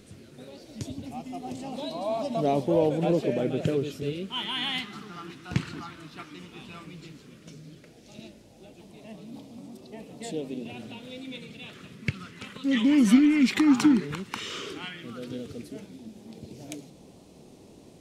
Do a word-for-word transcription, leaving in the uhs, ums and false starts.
Aku mau pun ke baik betul sih.